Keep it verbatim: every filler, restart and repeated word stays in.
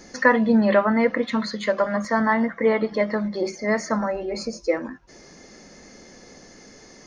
скоординированные, причем с учетом национальных приоритетов, действия самой ее системы.